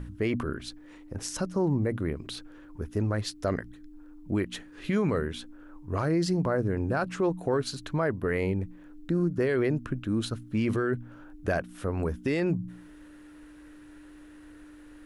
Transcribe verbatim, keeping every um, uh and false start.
vapors and subtle megrims within my stomach, which humors, rising by their natural courses to my brain, do therein produce a fever that from within